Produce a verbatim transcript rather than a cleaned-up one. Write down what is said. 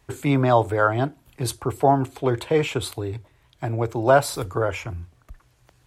The female variant is performed flirtatiously and with less aggression.